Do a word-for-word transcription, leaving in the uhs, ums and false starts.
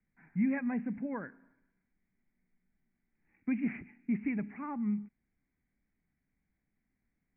You have my support. But you, you see, the problem